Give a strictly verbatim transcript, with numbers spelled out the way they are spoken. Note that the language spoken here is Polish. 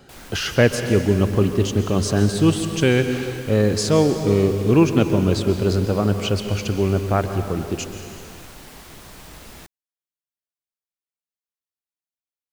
szwedzki ogólnopolityczny konsensus, czy są różne pomysły prezentowane przez poszczególne partie polityczne?